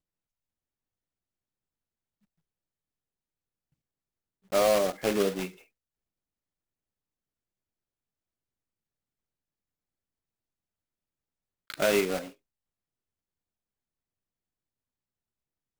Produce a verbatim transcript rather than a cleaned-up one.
اه حلوة دي. ايوه ايوه.